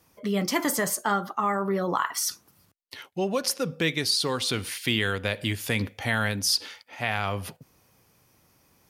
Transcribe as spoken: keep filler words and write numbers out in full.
the antithesis of our real lives. Well, what's the biggest source of fear that you think parents have